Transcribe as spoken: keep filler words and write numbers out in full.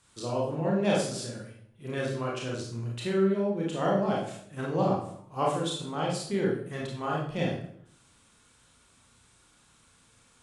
is all the more necessary, inasmuch as the material which our life and love offers to my spirit and to my pen